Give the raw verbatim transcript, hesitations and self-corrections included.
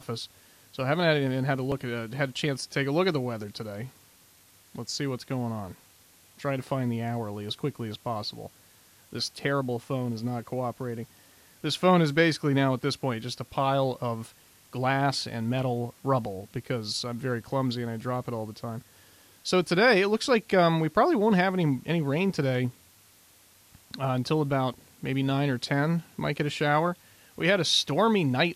office, so I haven't had and had to look at it. Had a chance to take a look at the weather today. Let's see what's going on. Try to find the hourly as quickly as possible. This terrible phone is not cooperating. This phone is basically now at this point just a pile of glass and metal rubble because I'm very clumsy and I drop it all the time. So today it looks like um, we probably won't have any any rain today uh, until about maybe nine or ten. Might get a shower. We had a stormy night